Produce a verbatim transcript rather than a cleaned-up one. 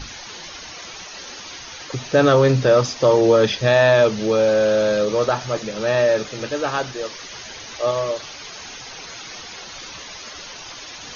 كنت انا وانت يا اسطى وشهاب و- والواد احمد جمال، كنا كذا حد يا اسطى. اه